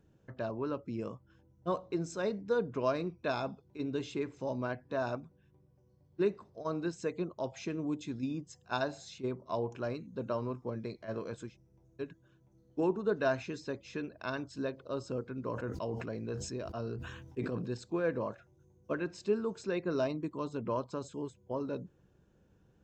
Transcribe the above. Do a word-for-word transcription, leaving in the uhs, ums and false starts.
tab will appear. Now inside the drawing tab in the shape format tab, click on the second option which reads as shape outline, the downward pointing arrow associated. Go to the dashes section and select a certain dotted outline. Let's say I'll pick up this square dot, but it still looks like a line because the dots are so small that